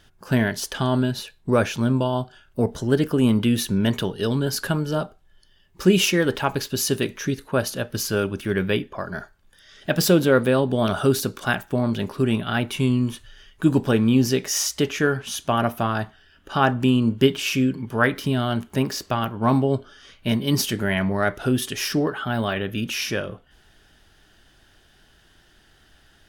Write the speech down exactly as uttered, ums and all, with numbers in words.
Clarence Thomas, Rush Limbaugh, or politically induced mental illness comes up, please share the topic-specific TruthQuest episode with your debate partner. Episodes are available on a host of platforms including iTunes, Google Play Music, Stitcher, Spotify, Podbean, BitChute, Brighteon, ThinkSpot, Rumble, and Instagram, where I post a short highlight of each show.